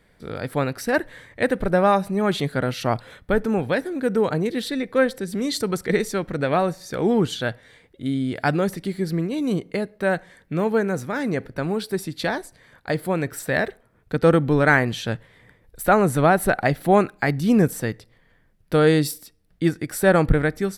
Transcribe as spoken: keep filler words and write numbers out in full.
iPhone икс эр, это продавалось не очень хорошо. Поэтому в этом году они решили кое-что изменить, чтобы, скорее всего, продавалось все лучше. И одно из таких изменений — это новое название, потому что сейчас iPhone икс эр, который был раньше, стал называться iPhone одиннадцать. То есть из икс эр он превратился